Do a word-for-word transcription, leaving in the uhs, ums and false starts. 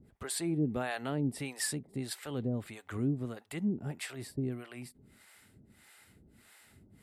preceded by a nineteen sixties Philadelphia groover that didn't actually see a release.